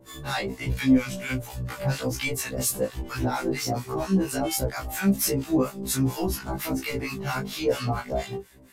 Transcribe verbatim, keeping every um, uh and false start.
Nein, den Jüngern Glückwunsch hat auf G-Celeste und laden dich am kommenden Samstag ab fünfzehn Uhr zum großen Anfangs-Gaming-Tag hier im Markt ein.